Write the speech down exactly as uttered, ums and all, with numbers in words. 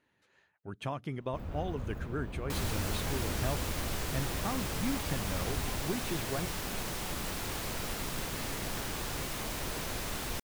We're talking about all of the career choices in the School of Health and how you can know which is right